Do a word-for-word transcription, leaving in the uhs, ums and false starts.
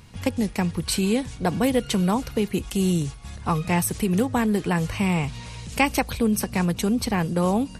កិច្ចនៅកម្ពុជាដើម្បីរឹតចំណងទ្វេភាគីអង្គការសិទ្ធិមនុស្សបានលើកឡើងថាការចាប់ខ្លួនសកម្មជនច្រើនដង